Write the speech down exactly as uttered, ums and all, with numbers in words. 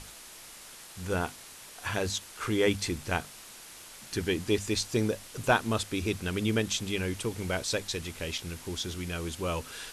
that has created that this this thing that that must be hidden. I mean, you mentioned, you know, talking about sex education, of course, as we know as well,